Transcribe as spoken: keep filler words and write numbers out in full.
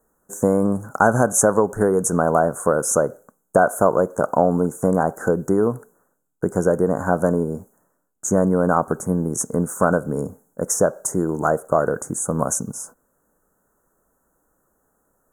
thing. I've had several periods in my life where it's like that felt like the only thing I could do because I didn't have any genuine opportunities in front of me except to lifeguard or teach swim lessons.